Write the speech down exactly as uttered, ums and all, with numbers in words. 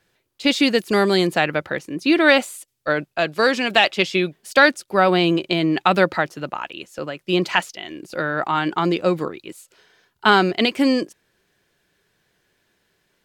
tissue that's normally inside of a person's uterus, or a version of that tissue, starts growing in other parts of the body, so like the intestines or on, on the ovaries. Um, and it can